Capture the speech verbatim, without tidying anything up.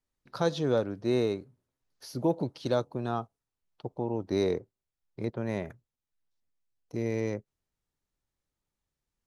カジュアルで、すごく気楽なところで、えっとね、で、